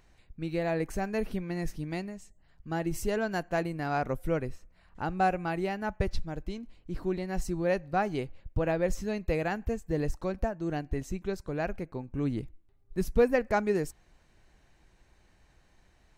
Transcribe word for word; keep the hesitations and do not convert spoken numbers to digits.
Miguel Alexander Jiménez Jiménez, Maricielo Natali Navarro Flores, Ámbar Mariana Pech Martín y Juliana Ciburet Valle por haber sido integrantes de la escolta durante el ciclo escolar que concluye. Después del cambio de